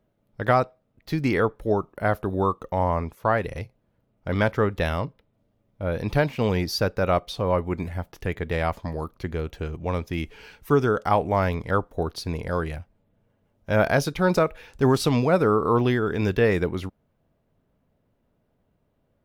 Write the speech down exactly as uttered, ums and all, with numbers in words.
I got to the airport after work on Friday. I metroed down, uh, intentionally set that up so I wouldn't have to take a day off from work to go to one of the further outlying airports in the area. Uh, as it turns out, there was some weather earlier in the day that was